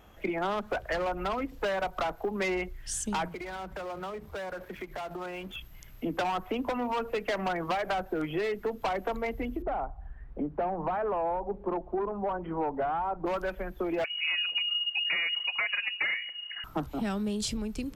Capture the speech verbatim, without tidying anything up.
A criança, ela não espera para comer. Sim. A criança, ela não espera se ficar doente. Então, assim como você que é mãe vai dar seu jeito, o pai também tem que dar. Então, vai logo, procura um bom advogado ou a defensoria. Realmente muito importante.